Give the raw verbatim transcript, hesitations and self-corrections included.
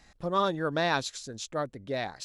Put on your masks and start the gas.